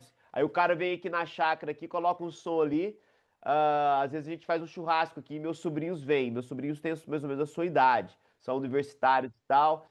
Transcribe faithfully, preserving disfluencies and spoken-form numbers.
Aí o cara vem aqui na chácara aqui, coloca um som ali. Uh, às vezes a gente faz um churrasco aqui e meus sobrinhos vêm. Meus sobrinhos têm mais ou menos a sua idade. São universitários e tal.